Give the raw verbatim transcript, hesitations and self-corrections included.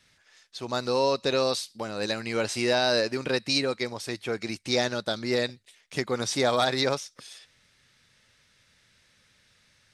sumando otros, bueno, de la universidad, de un retiro que hemos hecho de cristiano también, que conocí a varios.